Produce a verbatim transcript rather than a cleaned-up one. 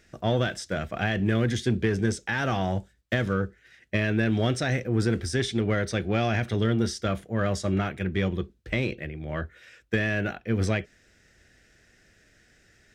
all that stuff. I had no interest in business at all, ever. And then once I was in a position to where it's like, well, I have to learn this stuff or else I'm not going to be able to paint anymore. Then it was like,